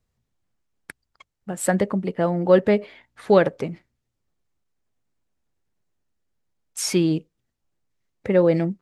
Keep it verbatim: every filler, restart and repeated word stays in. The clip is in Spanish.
Bastante complicado, un golpe fuerte. Sí, pero bueno.